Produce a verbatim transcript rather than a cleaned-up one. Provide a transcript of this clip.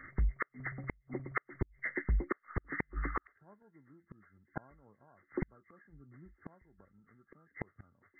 Toggle the loop region on or off by pressing the mute toggle button in the transport panel.